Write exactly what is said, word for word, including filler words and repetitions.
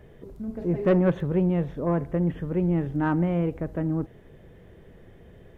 Nunca sei. Eu tenho as sobrinhas, olha, tenho sobrinhas na América, tenho